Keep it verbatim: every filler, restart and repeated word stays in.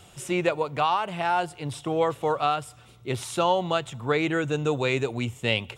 See that what God has in store for us is so much greater than the way that we think.